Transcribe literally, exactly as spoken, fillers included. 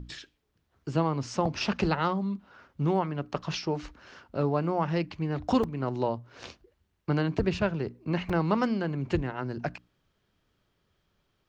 زمن الصوم بشكل عام نوع من التقشف ونوع هيك من القرب من الله. بدنا ننتبه شغلة، نحن ما بدنا نمتنع عن الأكل